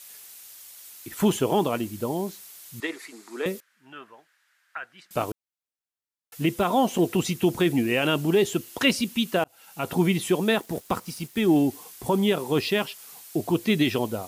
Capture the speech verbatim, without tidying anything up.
Il faut se rendre à l'évidence, Delphine Boulet, neuf ans, a disparu. Les parents sont aussitôt prévenus et Alain Boulet se précipite à, à Trouville-sur-Mer pour participer aux premières recherches aux côtés des gendarmes.